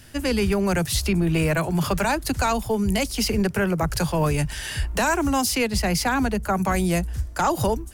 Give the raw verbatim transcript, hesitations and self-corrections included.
We willen jongeren stimuleren om gebruikte kauwgom netjes in de prullenbak te gooien. Daarom lanceerden zij samen de campagne Kauwgom